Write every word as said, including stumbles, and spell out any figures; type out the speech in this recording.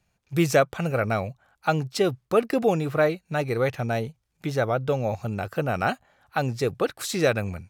बिजाब फानग्रानाव आं जोबोद गोबावनिफ्राय नागिरबाय थानाय बिजाबा दङ होन्ना खोनाना आं जोबोद खुसि जादोंमोन।